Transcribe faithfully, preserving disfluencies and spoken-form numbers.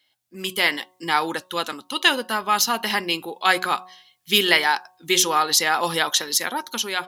miten nämä uudet tuotannot toteutetaan, vaan saa tehdä niin kuin aika villejä visuaalisia ohjauksellisia ratkaisuja,